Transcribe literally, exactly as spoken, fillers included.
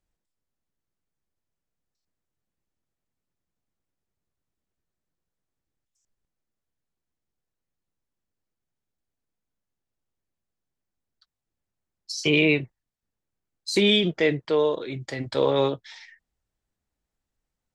Sí, sí, intento, intento